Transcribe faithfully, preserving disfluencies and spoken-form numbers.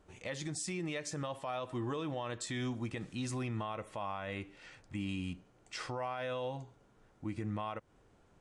As you can see in the X M L file, if we really wanted to, we can easily modify the trial. We can modify